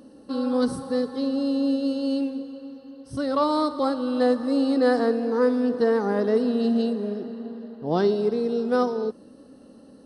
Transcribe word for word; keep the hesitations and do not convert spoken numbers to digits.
المستقيم صراط الذين أنعمت عليهم غير المغضوب